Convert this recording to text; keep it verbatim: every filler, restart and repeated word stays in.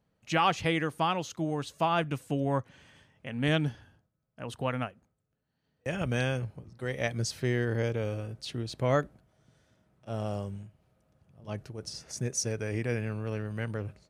Josh Hader. Final scores five to four. And, men, that was quite a night. Yeah, man. It was a great atmosphere at uh, Truist Park. Um, I liked what Snit said, that he doesn't even really remember